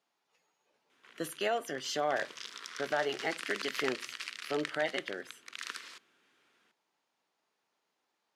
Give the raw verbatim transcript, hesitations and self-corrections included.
The scales are sharp, providing extra defense from predators.